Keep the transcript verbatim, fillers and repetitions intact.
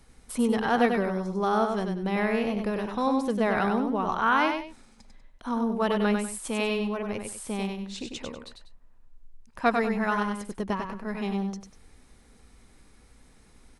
seen the other girls love and marry and go to homes of their own, while I... Oh, what am I saying? What am I saying? She choked, covering her eyes with the back of her hand.